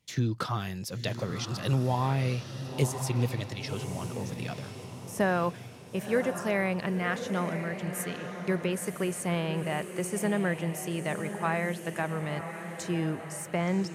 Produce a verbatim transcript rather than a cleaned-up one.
two kinds of declarations, and why is it significant that he chose one over the other? So if you're declaring a national emergency, you're basically saying that this is an emergency that requires the government to spend